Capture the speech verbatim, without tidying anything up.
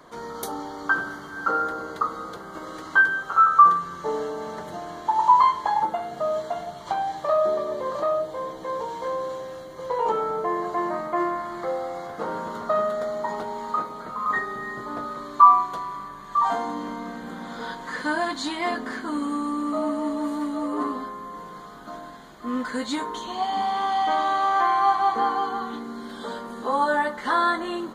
Could you cool? Could you care for a cunning